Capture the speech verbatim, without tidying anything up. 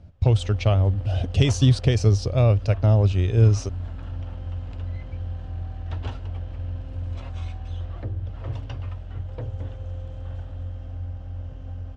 poster child case use cases of technology is